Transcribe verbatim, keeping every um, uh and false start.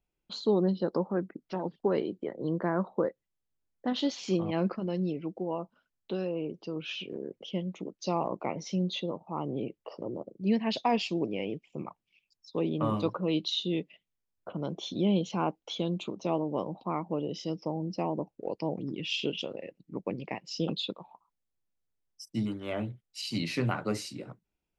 塑那些都会比较贵一点，应该会。但是喜啊，年可能你如果对就是天主教感兴趣的话，你可能因为它是二十五年一次嘛，所以你就嗯，可以去可能体验一下天主教的文化或者一些宗教的活动仪式之类的，如果你感兴趣的话。喜年喜是哪个喜啊？